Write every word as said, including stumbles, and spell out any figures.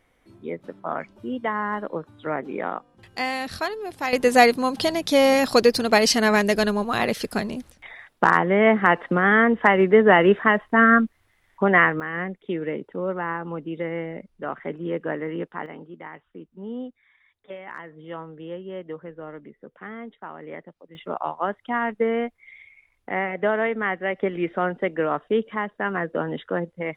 فارسی در استرالیا. خانم فرید ظریف، ممکنه که خودتون رو برای شنوندگان ما معرفی کنید؟ بله حتما. فرید ظریف هستم، هنرمند، کیوریتور و مدیر داخلی گالری پلنگی در سیدنی که از ژانویه دو هزار و بیست و پنج فعالیت خودش رو آغاز کرده. دارای مدرک لیسانس گرافیک هستم از دانشگاه تهران